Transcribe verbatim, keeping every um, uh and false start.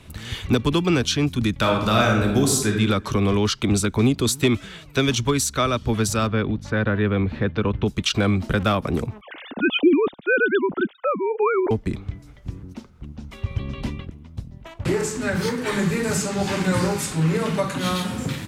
Na podoben način tudi ta oddaja ne bo sledila kronološkim zakonitostim, temveč bo iskala povezave v Cerarjevem heterotopičnem predavanju. Opi. Jaz ne vem ponedeljne samo kot na Evropsko unijo, ampak na